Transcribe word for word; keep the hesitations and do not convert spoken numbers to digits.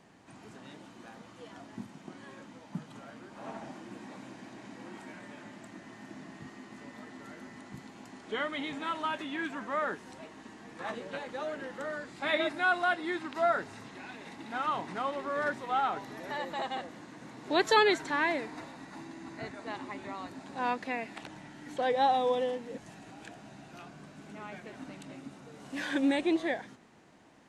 Jeremy, he's not allowed to use reverse. He can't go in reverse. Hey, he's not allowed to use reverse. No, no reverse allowed. What's on his tire? It's uh, hydraulic. Oh, okay. It's like, uh-oh, what is it? No, I said the same thing. Making sure.